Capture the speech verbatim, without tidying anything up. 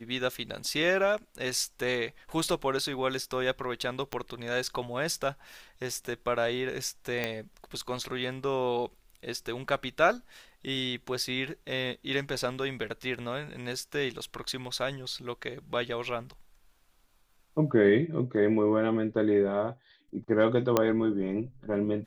vida financiera. Este, justo por eso igual estoy aprovechando oportunidades como esta, este, para ir, este, pues construyendo, este, un capital y pues ir, eh, ir empezando a invertir, ¿no? En, en este y los próximos años, lo que vaya ahorrando. Ok, ok, muy buena mentalidad y creo que te va a ir muy bien. Realmente